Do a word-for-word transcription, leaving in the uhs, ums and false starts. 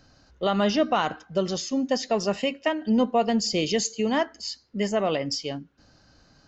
La major part dels assumptes que els afecten no poden ser gestionats des de València.